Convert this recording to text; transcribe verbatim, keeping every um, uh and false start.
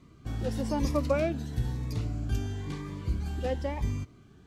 This is one of a bird. Jaja.